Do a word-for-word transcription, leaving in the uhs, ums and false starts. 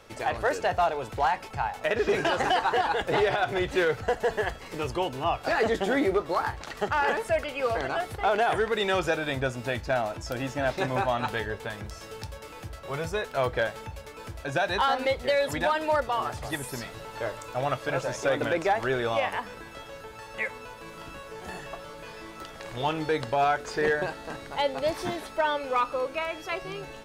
At first I thought it was black Kyle. Editing doesn't... Yeah, me too. It does golden luck. Yeah, I just drew you with black. Uh, so did you open those things? Oh no. Everybody knows editing doesn't take talent, so he's going to have to move on to bigger things. What is it? Okay. Is that it um, it, There's one more box. Give it to me. Sure. I want to finish okay. this segment. The big guy? It's really long. Yeah. Here. One big box here. And this is from Rocco Gags, I think.